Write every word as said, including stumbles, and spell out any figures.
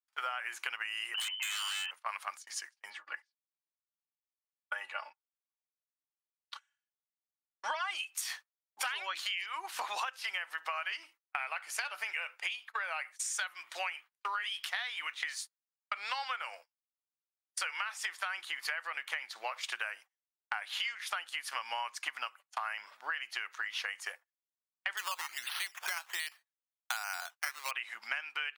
that is going to be Final Fantasy sixteen's release. There you go. Right! Thank Boy. you for watching, everybody. Uh, like I said, I think at peak we're like seven point three K, which is phenomenal. So massive thank you to everyone who came to watch today. A uh, huge thank you to my mods, giving up your time. Really do appreciate it. Everybody who super chatted, uh, everybody who membered,